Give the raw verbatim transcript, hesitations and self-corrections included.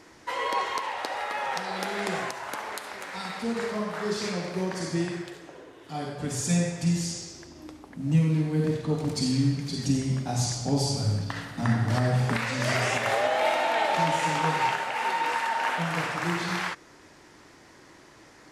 Hallelujah. And to the congregation of God today, I present this newly wedded couple to you today as husband and wife in Jesus. Congratulations.